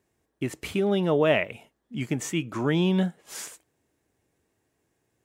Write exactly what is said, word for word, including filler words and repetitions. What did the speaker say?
is peeling away. You can see green